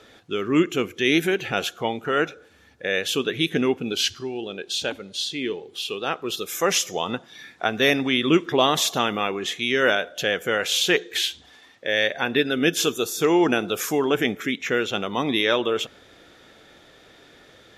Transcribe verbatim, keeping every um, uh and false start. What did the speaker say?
The root of David has conquered uh, so that he can open the scroll and its seven seals. So that was the first one. And then we looked last time I was here at uh, verse six. Uh, and in the midst of the throne and the four living creatures and among the elders,